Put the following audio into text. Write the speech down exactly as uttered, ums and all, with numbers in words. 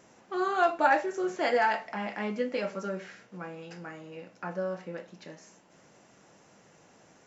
oh but I feel so sad that I I I didn't take a photo with my my other favourite teachers